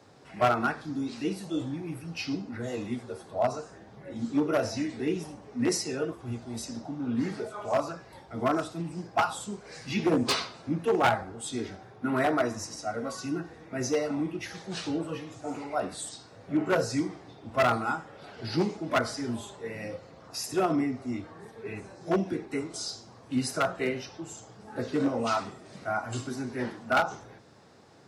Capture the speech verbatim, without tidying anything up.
Guaraná, que desde dois mil e vinte e um já é livre da aftosa, e, e o Brasil, desde nesse ano, foi reconhecido como livre da aftosa. Agora nós temos um passo gigante, muito largo, ou seja, não é mais necessária a vacina, mas é muito dificultoso a gente controlar isso. E o Brasil, o Paraná, junto com parceiros é, extremamente é, competentes e estratégicos, aqui ao meu lado, a representante da